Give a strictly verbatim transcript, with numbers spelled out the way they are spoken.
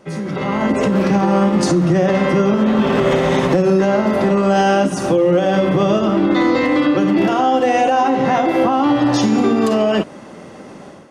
Two hearts can come together and love can last forever. But now that I have found you, I